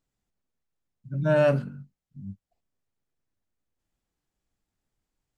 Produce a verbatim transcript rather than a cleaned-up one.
Bener.